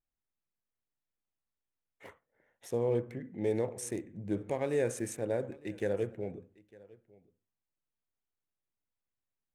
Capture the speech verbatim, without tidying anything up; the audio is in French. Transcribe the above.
Ça aurait pu, mais non, c'est de parler à ces salades et qu'elles répondent.